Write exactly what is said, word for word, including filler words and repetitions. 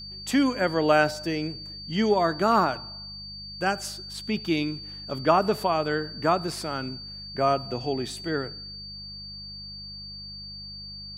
to everlasting, you are God. That's speaking of God the Father, God the Son, God the Holy Spirit.